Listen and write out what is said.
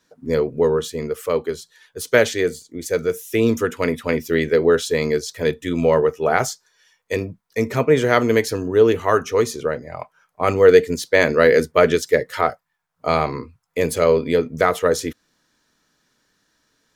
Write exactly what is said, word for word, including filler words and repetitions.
you know, where we're seeing the focus, especially as we said, the theme for twenty twenty-three that we're seeing is kind of do more with less. And, and companies are having to make some really hard choices right now on where they can spend, right, as budgets get cut. Um, and so, you know, that's where I see